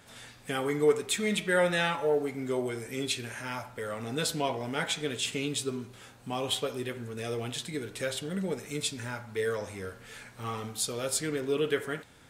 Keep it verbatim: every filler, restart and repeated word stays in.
Now we can go with a two inch barrel now, or we can go with an inch and a half barrel. And on this model, I'm actually going to change the model slightly different from the other one, just to give it a test. We're going to go with an inch and a half barrel here. Um, so that's going to be a little different.